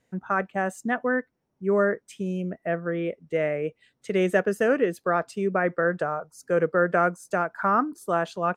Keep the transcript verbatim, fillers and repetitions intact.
Podcast Network, your team every day. Today's episode is brought to you by Bird Dogs. Go to birddogs.com slash locked